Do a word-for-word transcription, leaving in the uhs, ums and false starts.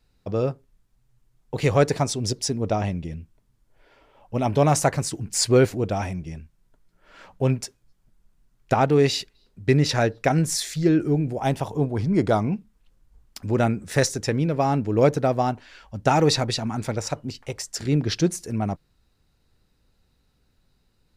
Aber okay, heute kannst du um siebzehn Uhr dahin gehen. Und am Donnerstag kannst du um zwölf Uhr dahin gehen. Und dadurch bin ich halt ganz viel irgendwo einfach irgendwo hingegangen, wo dann feste Termine waren, wo Leute da waren. Und dadurch habe ich am Anfang, das hat mich extrem gestützt in meiner